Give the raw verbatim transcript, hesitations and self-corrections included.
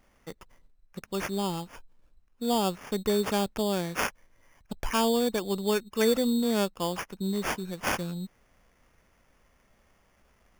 It, it was love. Love for des outdoors. A power that would work greater miracles than this you have seen.